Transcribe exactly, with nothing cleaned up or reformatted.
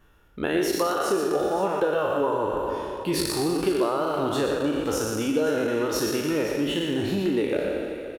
मैं इस बात से बहुत डरा हुआ हूँ कि स्कूल के बाद मुझे अपनी पसंदीदा यूनिवर्सिटी में एडमिशन नहीं मिलेगा।